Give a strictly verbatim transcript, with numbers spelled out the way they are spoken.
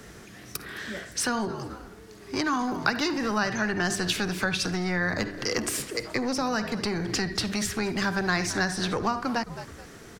So, you know, I gave you the lighthearted message for the first of the year. It, it's, it was all I could do to, to be sweet and have a nice message, but welcome back.